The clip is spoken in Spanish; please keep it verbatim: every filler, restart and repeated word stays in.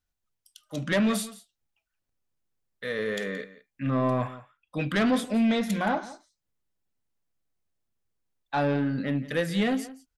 Cumplíamos, eh, no, cumplíamos un mes más al, en tres días